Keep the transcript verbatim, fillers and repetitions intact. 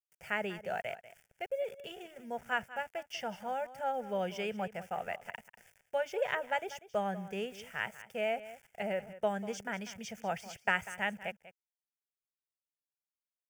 تری داره. ببینید این مخفف چهار تا واژه متفاوت هست. واژه اولش باندیج هست که باندیج معنیش میشه فارسیش بستن.